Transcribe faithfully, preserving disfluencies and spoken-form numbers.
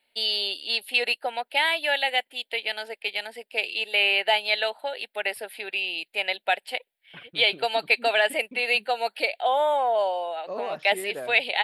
Y, y Fury como que, ay, hola gatito, yo no sé qué, yo no sé qué, y le daña el ojo y por eso Fury tiene el parche. Y ahí como que cobra sentido y como que, oh, Oh, como que así así era. fue.